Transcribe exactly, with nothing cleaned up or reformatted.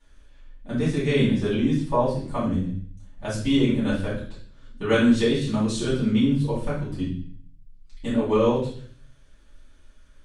And this again is a least false economy, as being in effect the renunciation of a certain means or faculty in a world